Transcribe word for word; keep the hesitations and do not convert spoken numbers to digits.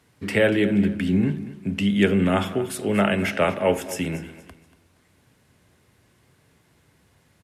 Solitär lebende Bienen, die ihren Nachwuchs ohne einen Staat aufziehen.